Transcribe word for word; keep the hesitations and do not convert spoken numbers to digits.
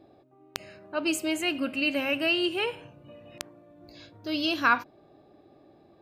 अब इसमें से गुठली रह गई है तो ये हाफ